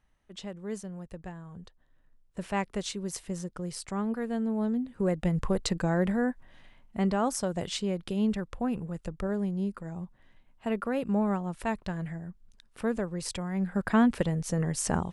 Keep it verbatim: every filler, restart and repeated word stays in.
which had risen with a bound. The fact that she was physically stronger than the woman who had been put to guard her, and also that she had gained her point with the burly Negro, had a great moral effect on her, further restoring her confidence in herself.